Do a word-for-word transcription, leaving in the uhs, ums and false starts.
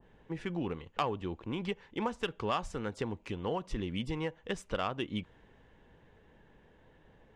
фигурами, аудиокниги и мастер-классы на тему кино, телевидения, эстрады и